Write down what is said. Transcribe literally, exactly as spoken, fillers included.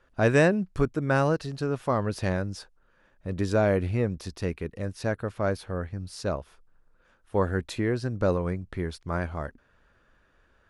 I then put the mallet into the farmer's hands, and desired him to take it and sacrifice her himself, for her tears and bellowing pierced my heart.